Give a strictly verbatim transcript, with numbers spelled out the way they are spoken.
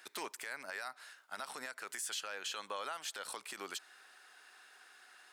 פתות, כן? היה, אנחנו נהיה כרטיס אשראי הראשון בעולם, שאתה יכול כאילו לש...